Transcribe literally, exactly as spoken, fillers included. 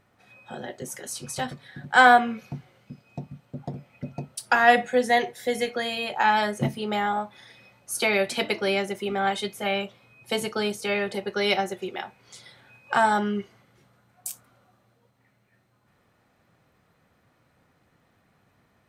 all that disgusting stuff. Um, I present physically as a female, stereotypically as a female, I should say, physically, stereotypically as a female. Um,